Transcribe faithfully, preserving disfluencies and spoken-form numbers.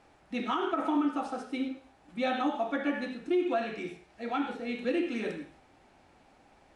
The non-performance of such thing, we are now puppeted with three qualities. I want to say it very clearly.